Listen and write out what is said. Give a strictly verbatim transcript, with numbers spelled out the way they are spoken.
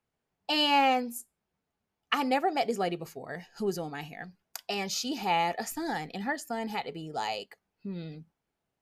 And I never met this lady before who was doing my hair. And she had a son. And her son had to be like, hmm,